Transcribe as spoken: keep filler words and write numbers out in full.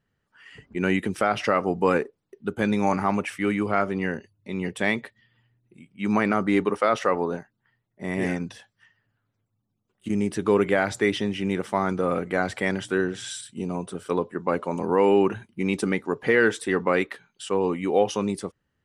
You know, you can fast travel, but depending on how much fuel you have in your in your tank, you might not be able to fast travel there. And yeah. you need to go to gas stations. You need to find the gas canisters, you know, to fill up your bike on the road. You need to make repairs to your bike. So you also need to